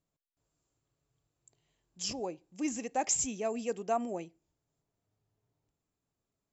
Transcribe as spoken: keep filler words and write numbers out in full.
джой вызови такси я уеду домой